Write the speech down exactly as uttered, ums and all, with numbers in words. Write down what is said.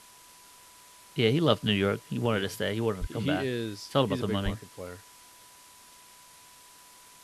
Yeah, he loved New York. He wanted to stay. He wanted to come he back. Is, it's all about the money. Market player.